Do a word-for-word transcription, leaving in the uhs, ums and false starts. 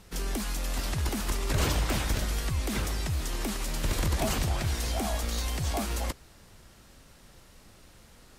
Hardpoint is ours. Hardpoint.